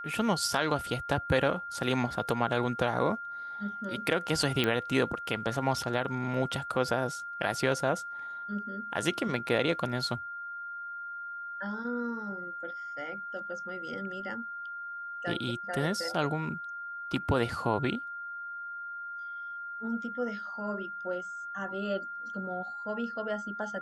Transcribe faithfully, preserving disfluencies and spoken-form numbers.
yo no salgo a fiestas, pero salimos a tomar algún trago. Y Ujú, creo que eso es divertido porque empezamos a hablar muchas cosas graciosas. ujú. Así que me quedaría con eso. Ah, perfecto, pues muy bien, mira, ¿Y, y cualquiera de tenés tres. algún tipo de hobby? Un tipo de hobby, pues, a ver, como hobby, hobby así